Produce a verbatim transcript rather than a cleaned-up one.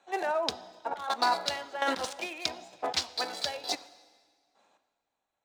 You know about my plans and my schemes when you say